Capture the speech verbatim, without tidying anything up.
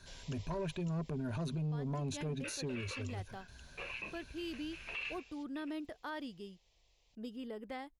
They polished him up and her husband remonstrated seriously with her. पर फ्ही भी ओह् tournament हारी गई। मिगी लगदा ऐ